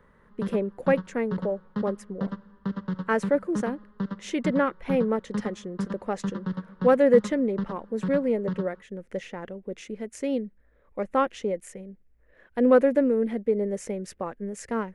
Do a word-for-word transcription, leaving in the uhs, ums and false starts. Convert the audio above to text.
became quite tranquil once more. As for Cosette, she did not pay much attention to the question whether the chimney-pot was really in the direction of the shadow which she had seen, or thought she had seen, and whether the moon had been in the same spot in the sky.